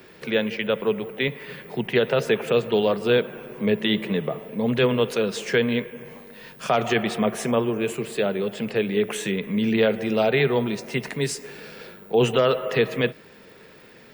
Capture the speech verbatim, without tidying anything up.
Klიანი შიდა პროდუქტი ხუთი ათას ექვსას დოლარზე მეტი იქნება. მომდევნო წელს ჩვენი ხარჯების მაქსიმალური რესურსი არის ოცი წუთი ექვსი მილიარდი ლარი, რომლის თითქმის ოცდათერთმეტი